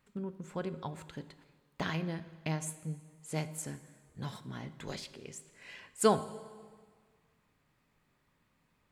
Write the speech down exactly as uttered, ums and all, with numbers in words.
Minuten vor dem Auftritt deine ersten Sätze nochmal durchgehst. So.